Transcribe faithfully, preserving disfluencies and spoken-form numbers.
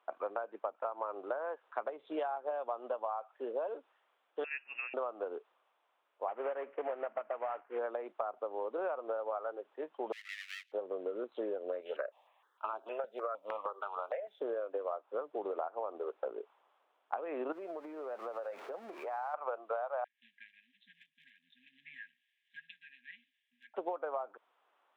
ரெண்டாயிரத்தி பத்தாம் ஆண்டுல கடைசியாக வந்த வாக்குகள் வந்தது. அதுவரைக்கும் எண்ணப்பட்ட வாக்குகளை பார்த்தபோது அந்த வளனுக்கு கூடுதல் இருந்தது ஸ்ரீதரனை விட. ஆனால் கிளிநொச்சி வாக்குகள் வந்தவுடனே ஸ்ரீதரனுடைய வாக்குகள் கூடுதலாக வந்துவிட்டது. அது இறுதி முடிவு வர்ற வரைக்கும் யார் வென்றார் கோட்டை வாக்கு